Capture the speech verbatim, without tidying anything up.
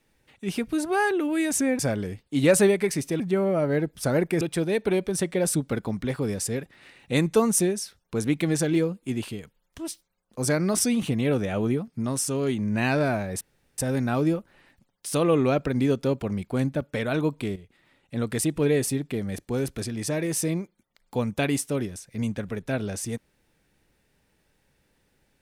Y dije, pues va, lo voy a hacer. Sale. Y ya sabía que existía yo, a ver, saber qué es ocho D, pero yo pensé que era súper complejo de hacer. Entonces, pues vi que me salió y dije, pues, o sea, no soy ingeniero de audio, no soy nada especializado en audio, solo lo he aprendido todo por mi cuenta, pero algo que, en lo que sí podría decir que me puedo especializar es en contar historias, en interpretarlas.